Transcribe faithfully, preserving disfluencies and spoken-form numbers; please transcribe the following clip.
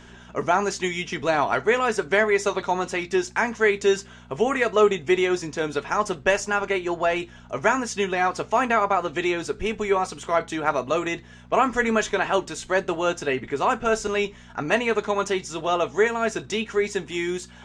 Around this new YouTube layout, I realized that various other commentators and creators have already uploaded videos in terms of how to best navigate your way around this new layout to find out about the videos that people you are subscribed to have uploaded, but I'm pretty much going to help to spread the word today because I personally, and many other commentators as well, have realized a decrease in views